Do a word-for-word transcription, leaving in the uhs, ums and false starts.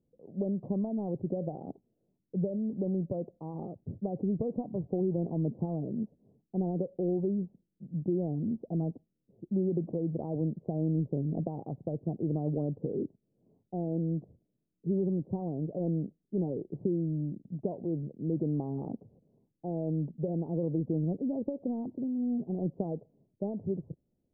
when Conrad and I were together, then when we broke up, like, we broke up before he went on the challenge, and then I got all these D Ms, and, like, we had agreed that I wouldn't say anything about us breaking up, even though I wanted to. And he was on the challenge, and, you know, he got with Megan Marks, and then I got all these D Ms, like, you guys broken up? And it's like, that took